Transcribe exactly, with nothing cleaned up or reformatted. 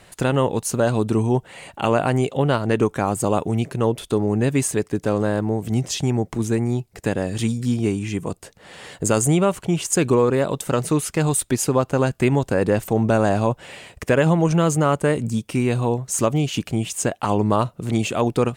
stranou od svého druhu, ale ani ona nedokázala uniknout tomu nevysvětlitelnému vnitřnímu puzení, které řídí její život. Zaznívá v knížce Gloria od francouzského spisovatele Timothée de Fombelého, kterého možná znáte díky jeho slavnější knížce Alma, v níž autor